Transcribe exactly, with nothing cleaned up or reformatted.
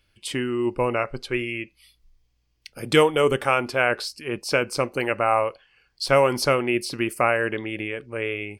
to Bon Appetit. I don't know the context. It said something about so-and-so needs to be fired immediately.